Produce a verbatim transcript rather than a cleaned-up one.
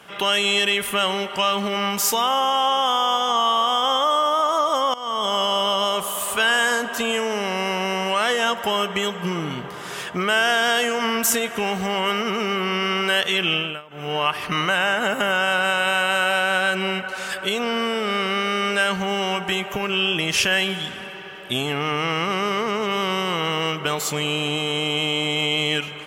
الطير فوقهم صافات ويقبضن ما يمسكهن إلا الرحمن إنه بكل شيء بصير.